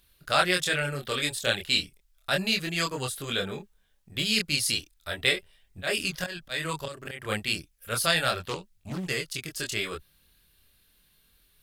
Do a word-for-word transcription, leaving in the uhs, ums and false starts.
కార్యాచరణను తొలగించడానికి అన్ని వినియోగ వస్తువులను డిఇపిసి అంటే డైఈథైల్ పైరోకార్బోనేట్ వంటి రసాయనాలతో ముందే చికిత్స చేయవచ్చు.